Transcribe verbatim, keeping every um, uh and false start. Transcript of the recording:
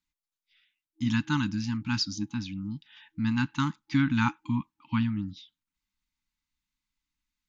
Il atteint la deuxième place aux États-Unis, mais n'atteint que la au Royaume-Uni.